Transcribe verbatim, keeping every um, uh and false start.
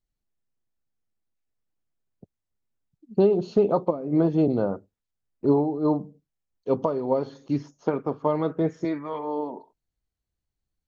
Sim, sim, opa, imagina, eu, eu, opa, eu acho que isso de certa forma tem sido.